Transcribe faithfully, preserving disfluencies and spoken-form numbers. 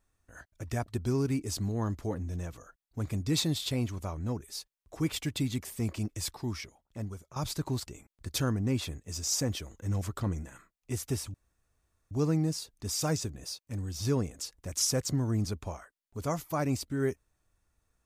Adaptability is more important than ever. When conditions change without notice, quick strategic thinking is crucial. And with obstacles, determination is essential in overcoming them. It's this willingness, decisiveness, and resilience that sets Marines apart. With our fighting spirit,